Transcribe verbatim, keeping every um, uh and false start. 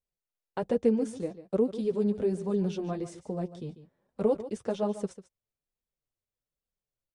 От этой мысли руки его непроизвольно сжимались в кулаки, рот искажался в